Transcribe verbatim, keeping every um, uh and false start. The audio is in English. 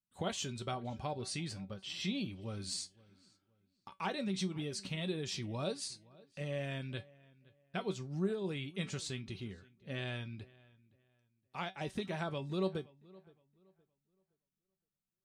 questions about Juan Pablo's season, but she was, I didn't think she would be as candid as she was, and that was really interesting to hear. And I, I think I have a little bit